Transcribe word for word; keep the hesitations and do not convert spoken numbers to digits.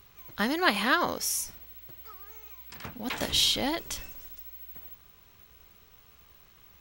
I'm in my house. What the shit?